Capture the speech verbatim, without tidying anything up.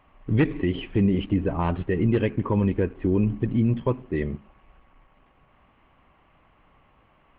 Witzig finde ich diese Art der indirekten Kommunikation mit Ihnen trotzdem.